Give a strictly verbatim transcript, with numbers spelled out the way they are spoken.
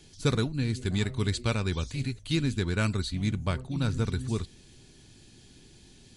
se reúne este miércoles para debatir quiénes deberán recibir vacunas de refuerzo